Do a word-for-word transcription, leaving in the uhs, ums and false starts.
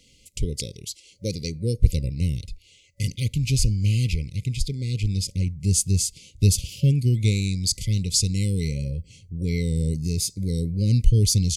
towards others, whether they work with them or not. And I can just imagine, I can just imagine this, I, this, this, this Hunger Games kind of scenario where this, where one person is